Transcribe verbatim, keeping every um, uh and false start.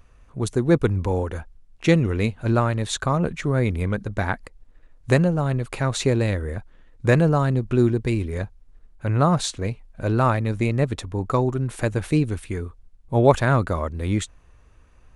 was the ribbon border, generally a line of scarlet geranium at the back, then a line of calceolaria, then a line of blue lobelia, and lastly a line of the inevitable golden feather feverfew, or what our gardener used